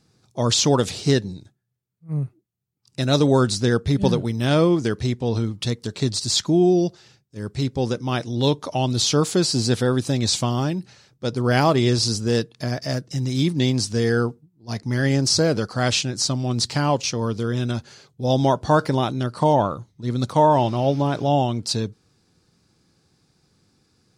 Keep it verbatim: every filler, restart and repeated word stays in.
are sort of hidden. Mm. In other words, there are people yeah. that we know. There are people who take their kids to school. There are people that might look on the surface as if everything is fine. But the reality is, is that at, at in the evenings, they're, like Marianne said, they're crashing at someone's couch, or they're in a Walmart parking lot in their car, leaving the car on all night long to